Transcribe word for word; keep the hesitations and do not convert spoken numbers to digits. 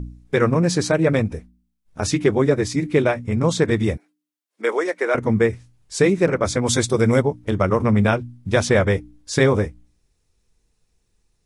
Pero no necesariamente. Así que voy a decir que la E no se ve bien. Me voy a quedar con B, C y D. Repasemos esto de nuevo, el valor nominal, ya sea B, C o D.